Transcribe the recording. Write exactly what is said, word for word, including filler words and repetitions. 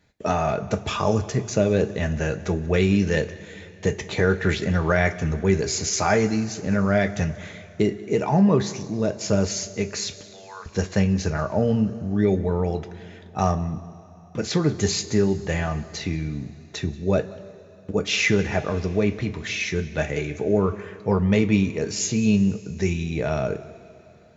uh, the politics of it and the the way that that the characters interact and the way that societies interact, and it it almost lets us explore the things in our own real world, um, but sort of distilled down to to what what should happen or the way people should behave, or or maybe uh, seeing the uh,